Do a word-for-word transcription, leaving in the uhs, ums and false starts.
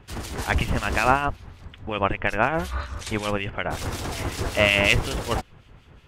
Aquí se me acaba, vuelvo a recargar y vuelvo a disparar. Eh, esto es por